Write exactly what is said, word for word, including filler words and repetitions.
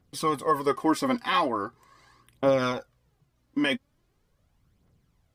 So it's over the course of an hour, uh, make